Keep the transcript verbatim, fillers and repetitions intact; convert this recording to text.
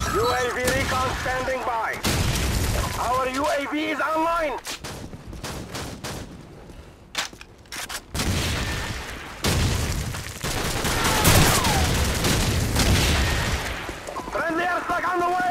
U A V recon standing by. Our U A V is online. Friendly airstrike on the way.